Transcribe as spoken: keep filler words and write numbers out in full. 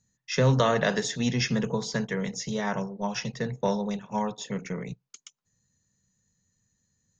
Schell died at the Swedish Medical Center in Seattle, Washington following heart surgery.